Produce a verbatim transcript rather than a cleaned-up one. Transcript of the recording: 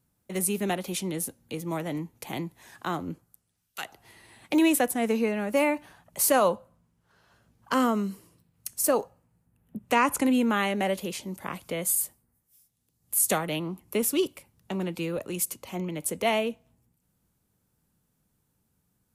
The Ziva meditation is, is more than ten. Um, but anyways, that's neither here nor there. So, um, so that's going to be my meditation practice starting this week. I'm going to do at least ten minutes a day.